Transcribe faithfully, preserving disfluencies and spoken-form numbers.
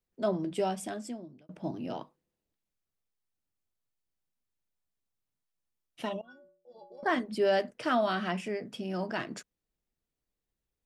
那我们就要相信我们的朋友。反正我我感觉看完还是挺有感触。